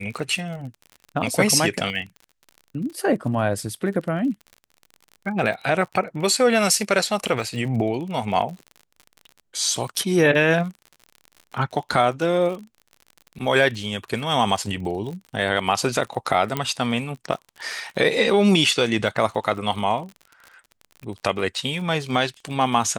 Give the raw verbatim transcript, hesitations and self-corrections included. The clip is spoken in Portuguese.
Nunca tinha. Não Nossa, como é conhecia que. também. Não sei como é essa. Explica pra mim. Cara, era para- você olhando assim parece uma travessa de bolo normal, só que é a cocada molhadinha, porque não é uma massa de bolo, é a massa da cocada, mas também não tá. É, é um misto ali daquela cocada normal, do tabletinho, mas mais pra uma massa